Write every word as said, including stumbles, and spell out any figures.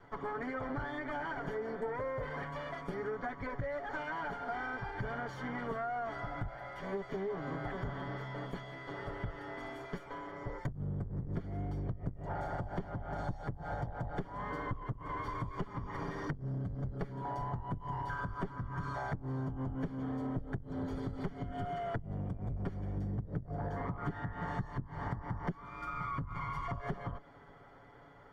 にお前がレインボー見るだけでああ悲しみは消えてゆく